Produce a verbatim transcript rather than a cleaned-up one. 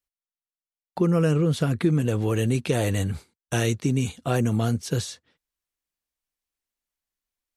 Kun olen runsaan kymmenen vuoden ikäinen, äitini Aino Mantsas